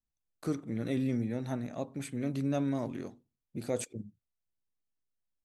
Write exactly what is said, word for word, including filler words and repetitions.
kırk milyon, elli milyon, hani altmış milyon dinlenme alıyor birkaç gün.